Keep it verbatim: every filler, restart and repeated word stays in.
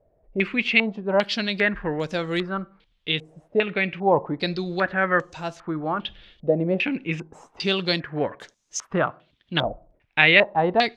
If we change the direction again for whatever reason, it's still going to work. We can do whatever path we want. The animation is still going to work. Still. Now, I, I,